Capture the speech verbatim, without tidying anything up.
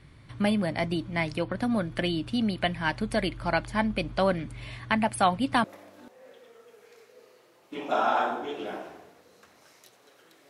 ไม่เหมือนอดีตนายกรัฐมนตรีที่มีปัญหาทุจริตคอร์รัปชันเป็นต้นอันดับสองที่ตาม